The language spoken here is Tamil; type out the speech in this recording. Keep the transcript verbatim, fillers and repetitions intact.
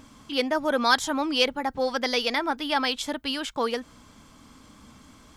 எந்த ஒரு மாற்றமும் ஏற்பட போவதில்லை என மத்திய அமைச்சர் பியூஷ் கோயல்